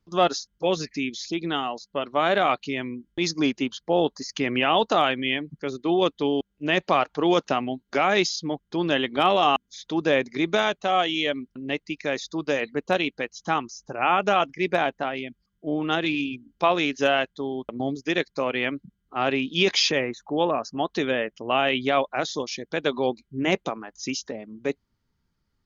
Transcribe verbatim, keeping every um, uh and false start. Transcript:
Varas pozitīvs signāls par vairākiem izglītības politiskiem jautājumiem, kas dotu nepārprotamu gaismu tuneļa galā studēt gribētājiem, ne tikai studēt, bet arī pēc tam strādāt gribētājiem un arī palīdzētu mums direktoriem arī iekšēji skolās motivēt, lai jau esošie pedagogi nepamet sistēmu, bet